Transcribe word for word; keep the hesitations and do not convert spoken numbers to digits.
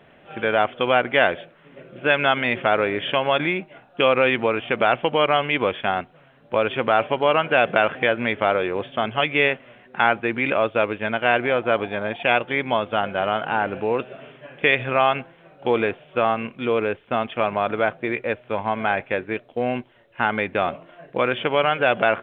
که رفت و برگشت. ضمن میفرای شمالی دارای بارش برف و باران می باشند. بارش برف و باران در برخی از میفرای استانهای اردبیل، آذربایجان غربی، آذربایجان شرقی، مازندران، البرز، تهران، گلستان، لرستان، چهارمحال بختیاری، اصفهان مرکزی، قم، همدان. بارش باران در برخی